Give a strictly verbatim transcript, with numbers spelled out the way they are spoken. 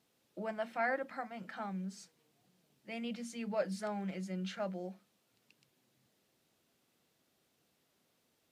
when the fire department comes, they need to see what zone is in trouble.